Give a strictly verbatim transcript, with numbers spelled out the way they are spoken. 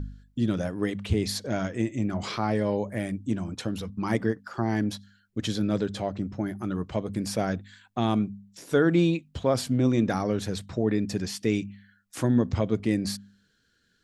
you know, that rape case uh, in, in Ohio, and, you know, in terms of migrant crimes, which is another talking point on the Republican side. Um, thirty plus million dollars has poured into the state from Republicans